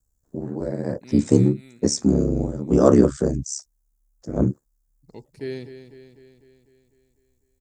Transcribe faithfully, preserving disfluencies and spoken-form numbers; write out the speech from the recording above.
وفي إمم، إمم، فيلم إمم. اسمه وي ار يور فريندز. تمام. أوكي.